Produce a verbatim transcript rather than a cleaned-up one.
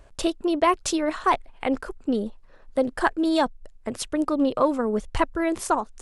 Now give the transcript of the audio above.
Take me back to your hut and cook me, then cut me up and sprinkle me over with pepper and salt.